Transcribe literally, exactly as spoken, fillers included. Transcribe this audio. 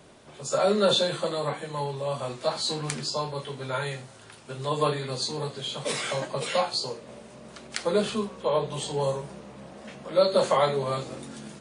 فسألنا شيخنا رحمه الله هل تحصل الإصابة بالعين بالنظر إلى صورة الشخص أو قد تحصل؟ فلا شو تعد صوره ولا تفعلوا هذا.